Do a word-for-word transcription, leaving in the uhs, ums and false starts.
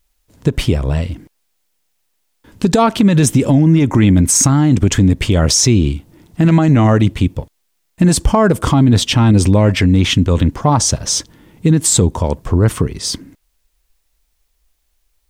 the P L A. The document is the only agreement signed between the P R C and a minority people, and is part of Communist China's larger nation-building process in its so-called peripheries.